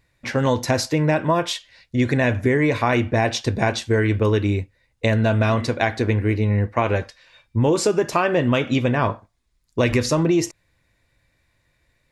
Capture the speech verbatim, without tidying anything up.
internal testing that much, you can have very high batch to batch variability in the amount of active ingredient in your product. Most of the time, it might even out. Like if somebody's